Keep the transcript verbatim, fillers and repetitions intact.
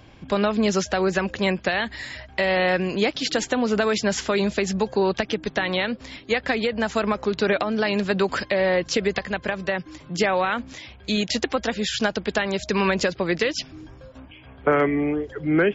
Ponownie zostały zamknięte. Jakiś czas temu zadałeś na swoim Facebooku takie pytanie, jaka jedna forma kultury online według Ciebie tak naprawdę działa i czy Ty potrafisz na to pytanie w tym momencie odpowiedzieć? Um, myślę,